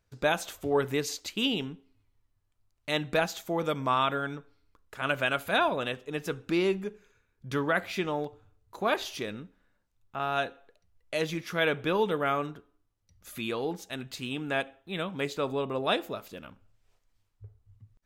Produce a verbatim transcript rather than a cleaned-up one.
best for this team and best for the modern kind of N F L. And, it, and it's a big directional question uh, as you try to build around Fields and a team that, you know, may still have a little bit of life left in them.